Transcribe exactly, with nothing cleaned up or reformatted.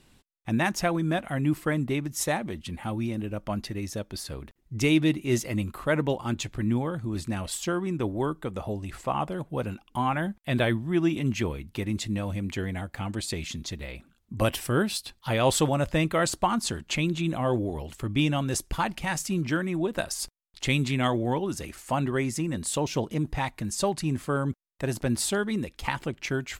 And that's how we met our new friend David Savage and how we ended up on today's episode. David is an incredible entrepreneur who is now serving the work of the Holy Father. What an honor, and I really enjoyed getting to know him during our conversation today. But first, I also want to thank our sponsor, Changing Our World, for being on this podcasting journey with us. Changing Our World is a fundraising and social impact consulting firm that has been serving the Catholic Church